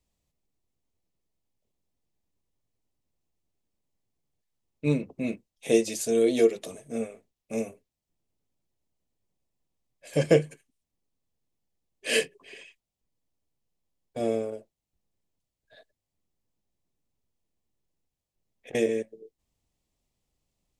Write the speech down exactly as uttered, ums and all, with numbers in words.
うん、うん。平日の夜とね。うん、うん。うん。へえ。